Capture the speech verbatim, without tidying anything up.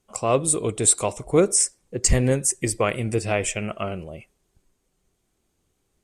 clubs or disc golf equipments, attendance is by invitation only.